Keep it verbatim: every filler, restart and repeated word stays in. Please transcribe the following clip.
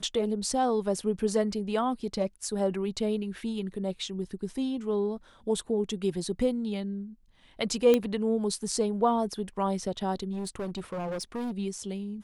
Stein himself, as representing the architects who held a retaining fee in connection with the cathedral, was called to give his opinion, and he gave it in almost the same words which Bryce had heard him use twenty-four hours previously.